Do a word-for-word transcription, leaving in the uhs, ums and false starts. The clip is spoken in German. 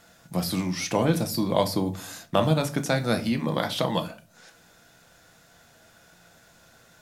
Warst du stolz? Hast du auch so Mama das gezeigt und gesagt, hier Mama, schau mal.